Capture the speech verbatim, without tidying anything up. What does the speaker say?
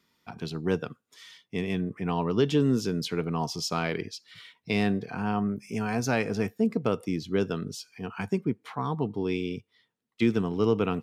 There's a rhythm in, in, in all religions and sort of in all societies. And, um, you know, as I, as I think about these rhythms, you know, I think we probably do them a little bit